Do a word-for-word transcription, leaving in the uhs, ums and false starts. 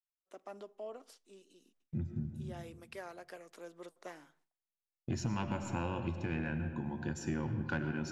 tapando poros y, y, y ahí me quedaba la cara otra vez brotada. Eso me ha pasado este verano, como que ha sido muy caluroso.